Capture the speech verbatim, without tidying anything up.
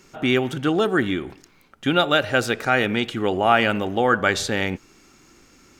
be able to deliver you. Do not let Hezekiah make you rely on the Lord by saying,